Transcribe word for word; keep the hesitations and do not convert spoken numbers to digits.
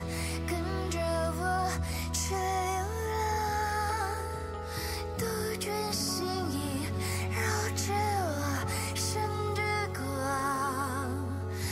跟着我去流浪，杜鹃心意绕着我。